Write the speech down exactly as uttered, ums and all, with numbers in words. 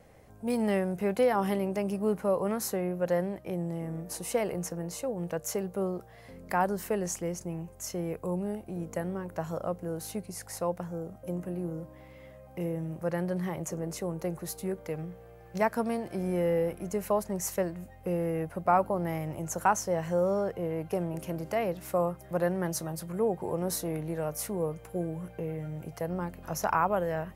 Min øh, P H D-afhandling den gik ud på at undersøge, hvordan en øh, social intervention, der tilbød guidet fælleslæsning til unge i Danmark, der havde oplevet psykisk sårbarhed inde på livet, øh, hvordan den her intervention den kunne styrke dem. Jeg kom ind i, øh, i det forskningsfelt øh, på baggrund af en interesse, jeg havde øh, gennem min kandidat for, hvordan man som antropolog kunne undersøge litteraturbrug øh, i Danmark. Og så arbejdede jeg